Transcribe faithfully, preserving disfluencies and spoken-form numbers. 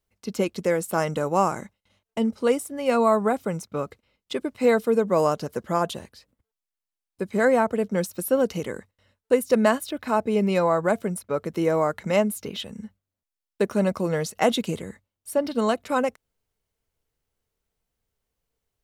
to take to their assigned O R and place in the O R reference book to prepare for the rollout of the project. The perioperative nurse facilitator placed a master copy in the O R reference book at the O R command station. The clinical nurse educator sent an electronic